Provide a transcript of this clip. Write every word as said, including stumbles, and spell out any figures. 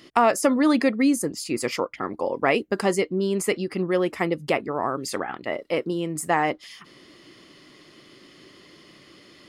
uh, some really good reasons to use a short-term goal, right? Because it means that you can really kind of get your arms around it. It means that